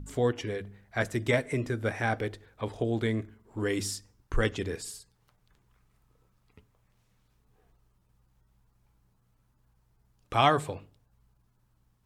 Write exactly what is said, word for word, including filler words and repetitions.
fortunate as to get into the habit of holding race prejudice. Powerful.